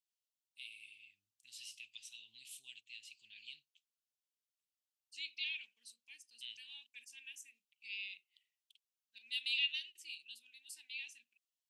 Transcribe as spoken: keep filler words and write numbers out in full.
Eh, no sé si te ha pasado muy fuerte así con alguien. Sí, claro, por supuesto. O sea, mm. tengo personas en que... Mi amiga Nancy, nos volvimos amigas el